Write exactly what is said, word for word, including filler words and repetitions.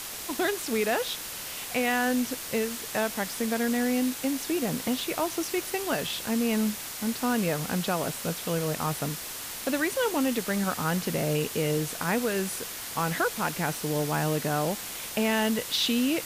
learned Swedish and is a practicing veterinarian in Sweden. And she also speaks English. I mean, I'm telling you, I'm jealous. That's really, really awesome. But the reason I wanted to bring her on today is I was on her podcast a little while ago, and she